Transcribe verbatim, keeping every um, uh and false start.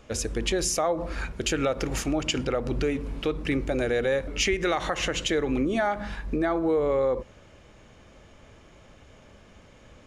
S P C sau cel de la Târgu Frumos, cel de la Budăi, tot prin P N R R. Cei de la H H C România ne-au